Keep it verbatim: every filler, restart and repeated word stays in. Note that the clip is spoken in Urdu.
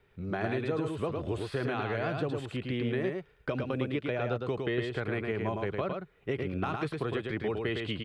مینیجر اس وقت غصے میں آ گیا جب اس کی ٹیم نے کمپنی کی قیادت کو پیش کرنے کے موقع پر ایک ناقص پروجیکٹ رپورٹ پیش کی۔